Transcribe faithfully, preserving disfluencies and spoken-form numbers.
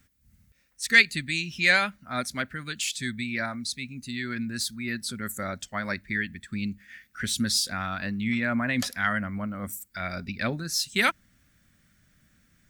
It's great to be here. Uh, it's my privilege to be um, speaking to you in this weird sort of uh, twilight period between Christmas uh, and New Year. My name's Aaron. I'm one of uh, the elders here.